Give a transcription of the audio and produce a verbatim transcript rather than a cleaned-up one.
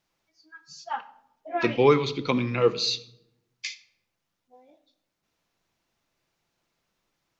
The boy was becoming nervous.